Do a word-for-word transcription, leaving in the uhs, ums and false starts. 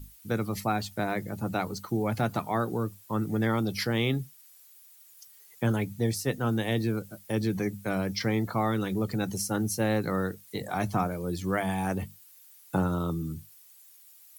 bit of a flashback. I thought that was cool. I thought the artwork on when they're on the train and like they're sitting on the edge of edge of the uh, train car and like looking at the sunset, or it, I thought it was rad. Um,